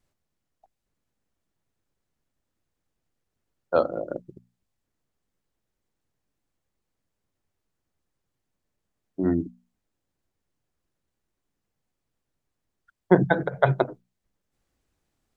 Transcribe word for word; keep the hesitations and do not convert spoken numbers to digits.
Ja, hm.